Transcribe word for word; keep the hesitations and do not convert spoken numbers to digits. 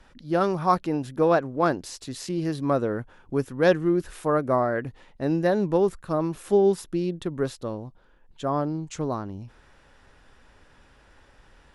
Young Hawkins go at once to see his mother, with Redruth for a guard, and then both come full speed to Bristol. John Trelawney.